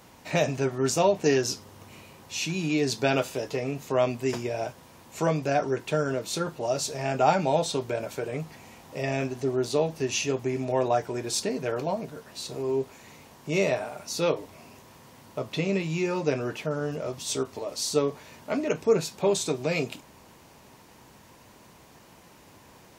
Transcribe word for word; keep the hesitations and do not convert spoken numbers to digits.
And the result is she is benefiting from the uh, from that return of surplus, and I'm also benefiting, and the result is she'll be more likely to stay there longer. So yeah, so obtain a yield and return of surplus. So I'm going to put a, post a link